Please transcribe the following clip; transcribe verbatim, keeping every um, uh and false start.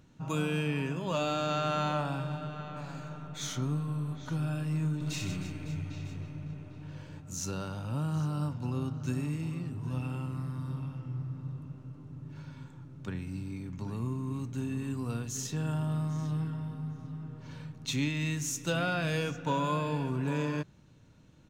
Была, шукаючи, заблудила, приблудилася, чистое поле.